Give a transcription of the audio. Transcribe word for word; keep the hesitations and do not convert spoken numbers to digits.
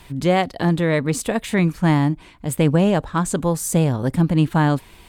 debt under a restructuring plan as they weigh a possible sale. The company filed